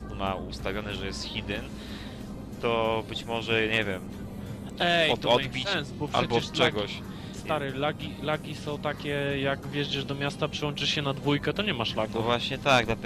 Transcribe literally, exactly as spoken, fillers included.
ma ustawione, że jest hidden, to być może, nie wiem, Ej, od, odbić sens, albo z czegoś. Lagi, stary, lagi, lagi są takie, jak wjeżdżasz do miasta, przyłączysz się na dwójkę, to nie masz lagu. No właśnie tak,